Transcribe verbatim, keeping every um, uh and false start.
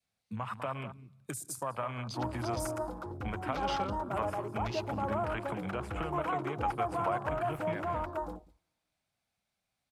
macht dann, ist zwar dann so dieses Metallische, was nicht unbedingt Richtung Industrial Metal geht, das wäre zu weit gegriffen,